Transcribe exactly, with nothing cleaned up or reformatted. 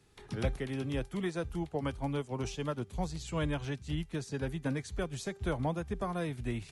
La Calédonie a tous les atouts pour mettre en œuvre le schéma de transition énergétique. C'est l'avis d'un expert du secteur mandaté par l'A F D.